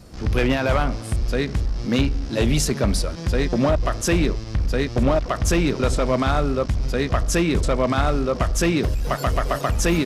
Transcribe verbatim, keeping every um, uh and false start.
Je vous préviens à l'avance, tu sais. Mais la vie, c'est comme ça. Tu sais, pour moi, partir, tu sais, pour moi, partir, là, ça va mal, là, tu sais, partir, ça va mal, là, partir, par, par, par, par, partir.